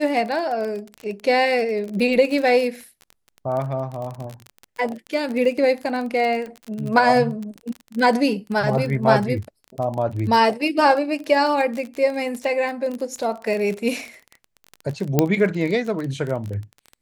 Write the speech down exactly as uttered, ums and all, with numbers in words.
जो है ना अ, क्या है, भिड़े की वाइफ। हाँ हाँ हाँ हाँ। क्या भिड़े की वाइफ का नाम क्या है? मा, नाम माधवी माधवी माधवी माधवी। माधवी। हाँ माधवी। माधवी भाभी भी क्या हॉट दिखती है, मैं इंस्टाग्राम पे उनको स्टॉक कर रही थी। अच्छा वो भी करती है क्या ये सब इंस्टाग्राम पे?